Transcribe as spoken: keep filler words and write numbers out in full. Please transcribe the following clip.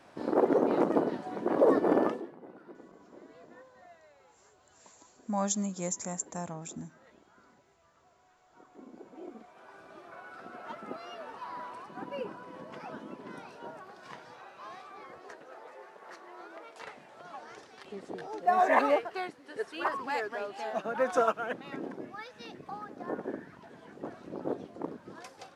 Можно, если осторожно. Oh, there's the seat's wet right there. Oh, that's all right.